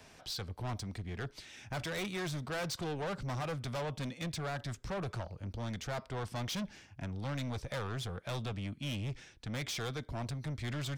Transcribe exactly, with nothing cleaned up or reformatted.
of a quantum computer. After eight years of grad school work, Mahadov developed an interactive protocol employing a trapdoor function and learning with errors, or L W E, to make sure that quantum computers are